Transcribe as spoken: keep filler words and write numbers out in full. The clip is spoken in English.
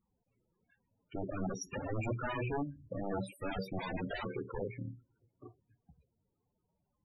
Do you understand your passion? Then let's first learn about your passion.